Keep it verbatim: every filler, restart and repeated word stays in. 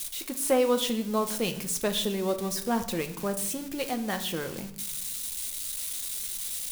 She could say what she did not think, especially what was flattering, quite simply and naturally.